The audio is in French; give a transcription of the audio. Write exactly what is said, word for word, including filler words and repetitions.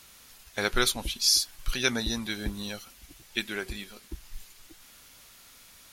Elle appela son fils, pria Mayenne de venir et de la délivrer.